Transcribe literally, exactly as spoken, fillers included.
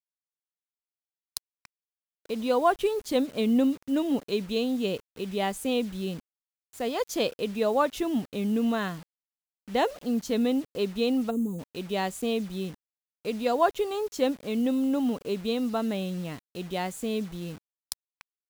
Aduɔwɔtwe nkyɛm enum no mu ebien yɛ aduasa abien. Sɛ yɛkyɛ aduɔwɔtwe mu enum a, dɛm nkyɛmu ebien ba ma aduasa abien. Aduɔwɔtwe ne nkyɛm enum no mu ebien ba ma yɛnya aduasa abien.